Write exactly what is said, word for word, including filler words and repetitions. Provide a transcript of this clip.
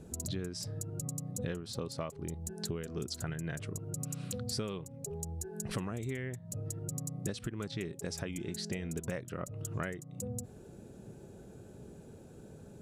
just ever so softly to where it looks kind of natural. So from right here, that's pretty much it. That's how you extend the backdrop, right?